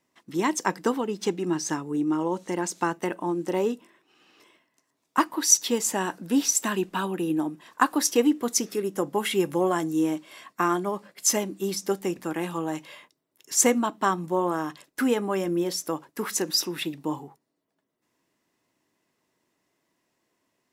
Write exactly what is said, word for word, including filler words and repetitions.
Viac, ak dovolíte, by ma zaujímalo teraz, páter Ondrej, ako ste sa vy stali Paulínom? Ako ste vy pocítili to Božie volanie? Áno, chcem ísť do tejto rehole. Sem ma Pán volá, tu je moje miesto, tu chcem slúžiť Bohu.